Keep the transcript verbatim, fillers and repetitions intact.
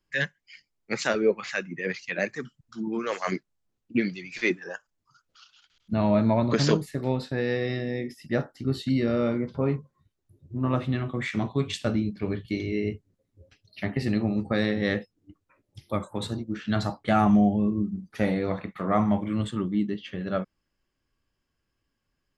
non sapevo cosa dire perché veramente buono, ma lui mi devi credere. No, eh, ma quando Questo... fanno queste cose, questi piatti così, eh, che poi uno alla fine non capisce manco che ci sta dentro, perché cioè, anche se noi comunque qualcosa di cucina sappiamo, cioè qualche programma pure uno se lo vede, eccetera.